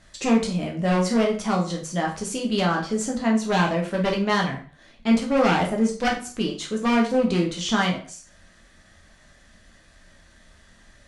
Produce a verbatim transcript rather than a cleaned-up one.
True to him, those who had intelligence enough to see beyond his sometimes rather forbidding manner, and to realize that his blunt speech was largely due to shyness.